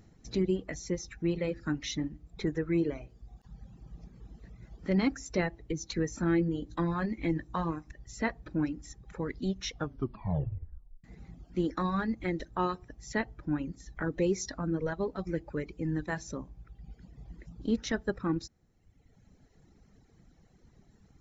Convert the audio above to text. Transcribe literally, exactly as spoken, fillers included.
Studi Assist Relay function to the relay. The next step is to assign the on and off set points for each of the columns. The on and off set points are based on the level of liquid in the vessel. Each of the pumps